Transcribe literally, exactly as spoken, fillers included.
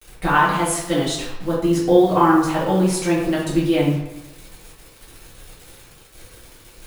God has finished what these old arms had only strength enough to begin.